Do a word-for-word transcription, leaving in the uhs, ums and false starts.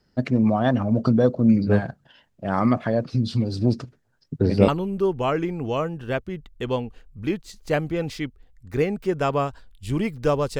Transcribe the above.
أماكن معينة، هو ممكن بقى يكون بالظبط. آه، عمل حاجات مش مظبوطة. بالظبط. আনন্দ, Berlin world rapid এবং blitz championship, Grenke দাবা, জুরিখ দাবা